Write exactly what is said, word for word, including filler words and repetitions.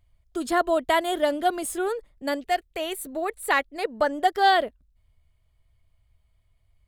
तुझ्या बोटाने रंग मिसळून नंतर तेच बोट चाटणे बंद कर.